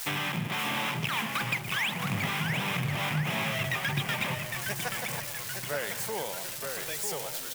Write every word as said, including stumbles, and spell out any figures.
Very cool. Very Thanks cool. so much.